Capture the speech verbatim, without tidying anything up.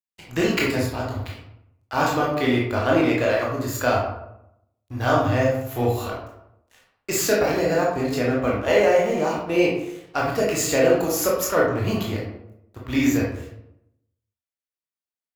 दिल के जज्बातों की आज मैं आपके लिए कहानी लेकर आया हूं जिसका नाम है वो खत। इससे पहले अगर आप मेरे चैनल पर नए आए हैं या आपने अभी तक इस चैनल को सब्सक्राइब नहीं किया है तो प्लीज